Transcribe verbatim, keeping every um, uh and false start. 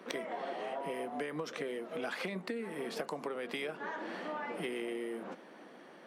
Que, eh, vemos que la gente está comprometida. Eh,